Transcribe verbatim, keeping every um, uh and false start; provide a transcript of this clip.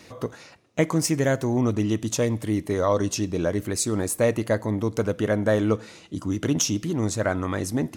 È considerato uno degli epicentri teorici della riflessione estetica condotta da Pirandello, i cui principi non saranno mai smentiti